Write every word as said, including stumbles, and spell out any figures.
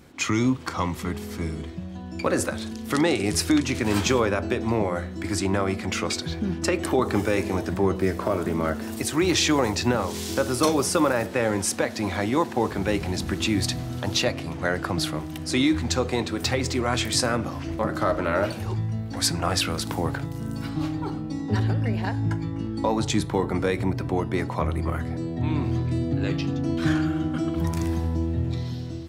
True comfort food. What is that? For me, it's food you can enjoy that bit more because you know you can trust it. Mm. Take pork and bacon with the Bord Bia quality mark. It's reassuring to know that there's always someone out there inspecting how your pork and bacon is produced and checking where it comes from. So you can tuck into a tasty rasher sambo or a carbonara or some nice roast pork. Not hungry, huh? Always choose pork and bacon with the Bord Bia quality mark. Mmm, legend.